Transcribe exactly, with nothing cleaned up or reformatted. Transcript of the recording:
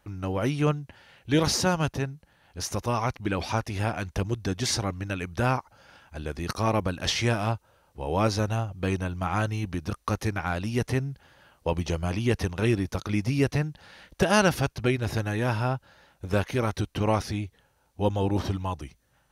نوعي لرسامة استطاعت بلوحاتها أن تمد جسرا من الإبداع الذي قارب الأشياء ووازن بين المعاني بدقة عالية وبجمالية غير تقليدية تآلفت بين ثناياها ذاكرة التراث وموروث الماضي.